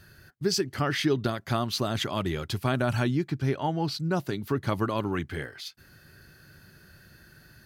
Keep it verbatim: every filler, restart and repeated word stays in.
Visit carshield.com slash audio to find out how you could pay almost nothing for covered auto repairs.